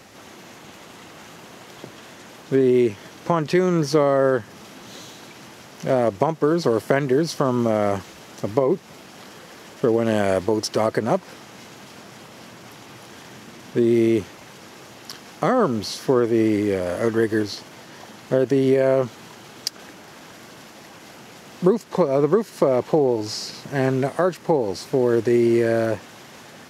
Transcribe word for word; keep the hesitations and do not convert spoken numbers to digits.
The pontoons are uh, bumpers or fenders from uh, a boat for when a boat's docking up. The arms for the uh, outriggers are the uh, roof uh, the roof uh, poles and arch poles for the uh,